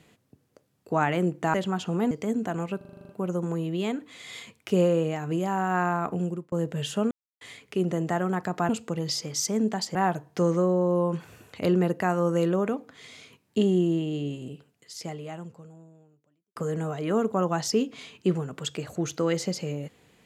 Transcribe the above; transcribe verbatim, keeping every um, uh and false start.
cuarenta, más o menos, setenta, no recuerdo muy bien, que había un grupo de personas que intentaron acaparnos por el sesenta, cerrar todo el mercado del oro y se aliaron con un político de Nueva York o algo así, y bueno, pues que justo ese se